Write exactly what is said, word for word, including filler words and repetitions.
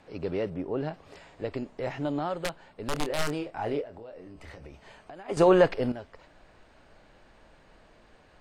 ايجابيات بيقولها، لكن احنا النهارده النادي الاهلي عليه اجواء انتخابيه. انا عايز اقول لك انك